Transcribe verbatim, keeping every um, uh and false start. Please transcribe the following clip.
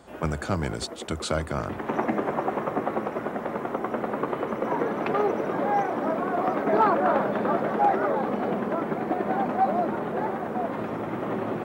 when the communists took Saigon.